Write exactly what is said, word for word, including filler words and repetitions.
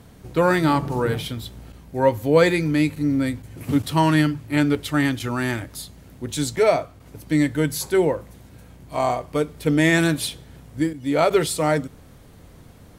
During operations, we're avoiding making the plutonium and the transuranics, which is good. It's being a good steward. Uh, but to manage the, the other side,